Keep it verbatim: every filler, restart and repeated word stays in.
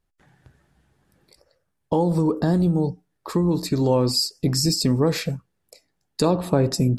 Although animal cruelty laws exist in Russia, dogfighting